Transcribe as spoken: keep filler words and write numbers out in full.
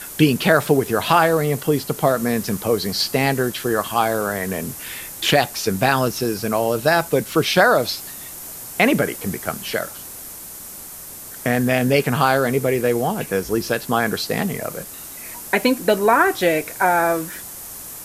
being careful with your hiring in police departments, imposing standards for your hiring and checks and balances and all of that. But for sheriffs, anybody can become the sheriff. And then they can hire anybody they want. At least that's my understanding of it. I think the logic of